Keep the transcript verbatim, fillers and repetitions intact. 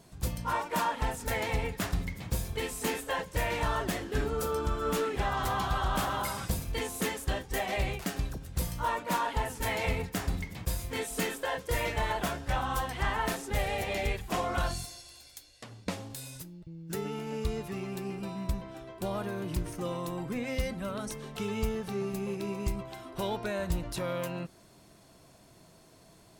Our God has made. This is the day, hallelujah. This is the day our God has made. This is the day that our God has made for us. Living water, you flow in us, giving hope and eternal.